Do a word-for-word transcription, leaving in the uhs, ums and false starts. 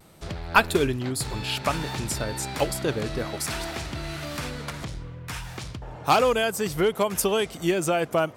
Aktuelle News und spannende Insights aus der Welt der Haustechnik. Hallo und herzlich willkommen zurück. Ihr seid beim